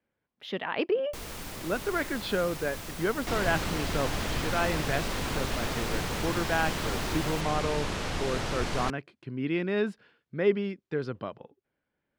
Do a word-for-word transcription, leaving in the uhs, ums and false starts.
Should I be? Let the record show that if you ever start asking yourself, should I invest because my favorite quarterback or supermodel or sardonic comedian is, maybe there's a bubble.